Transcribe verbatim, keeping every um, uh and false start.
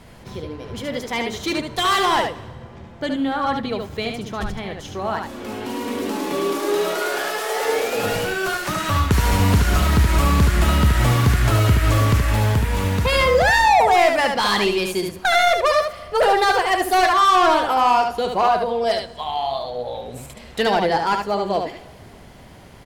Kidding me. We should have just tamed a stupid dino! But no, I had to be all fancy and try and tame a trike. Hello everybody, this is Hardwolf for another episode on Ark Survival Evolved. Don't know why I did that, Ark Survival Evolved.